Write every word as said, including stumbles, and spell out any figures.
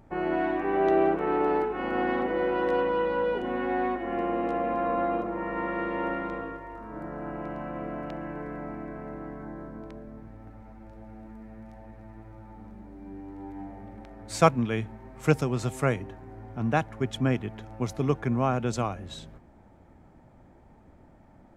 Suddenly, Frithha was afraid, and that which made it was the look in Rhyada's eyes.